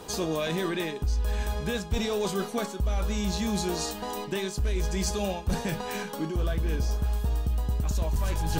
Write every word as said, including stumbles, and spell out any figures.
So uh, here it is. This video was requested by these users. David Space, D Storm. We do it like this. I saw fights in